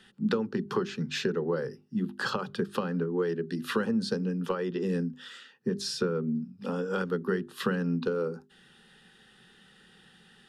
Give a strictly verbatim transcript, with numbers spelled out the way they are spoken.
don't be pushing shit away. You've got to find a way to be friends and invite in. It's, um, I have a great friend, uh,